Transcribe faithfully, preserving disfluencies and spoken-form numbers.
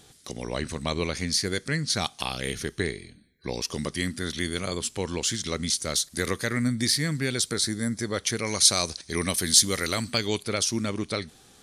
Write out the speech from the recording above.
como lo ha informado la agencia de prensa A F P. Los combatientes liderados por los islamistas derrocaron en diciembre al expresidente Bashar al-Assad en una ofensiva relámpago tras una brutal